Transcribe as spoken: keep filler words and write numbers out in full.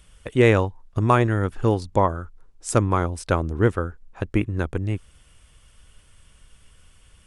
At Yale, a miner of Hills Bar, some miles down the river, had beaten up a Negro.